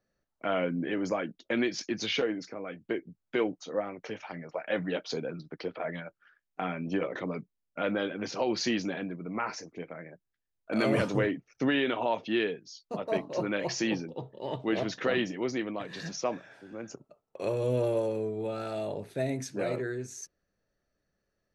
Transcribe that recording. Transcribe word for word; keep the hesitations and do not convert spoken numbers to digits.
And it was like, and it's it's a show that's kind of like bit, built around cliffhangers. Like every episode ends with a cliffhanger, and you know, kind of, and then and this whole season ended with a massive cliffhanger, and then oh. we had to wait three and a half years, I think, to the next season, which was crazy. It wasn't even like just a summer. It was mental. Oh wow! Thanks, yeah. writers.